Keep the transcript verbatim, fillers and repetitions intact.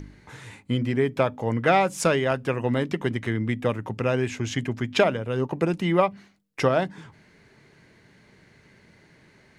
in diretta con Gazza e altri argomenti, quindi che vi invito a recuperare sul sito ufficiale Radio Cooperativa, cioè